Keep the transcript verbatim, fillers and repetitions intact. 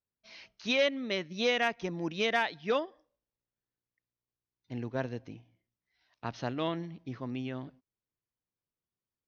¿quién me diera que muriera yo en lugar de ti? Absalón, hijo mío,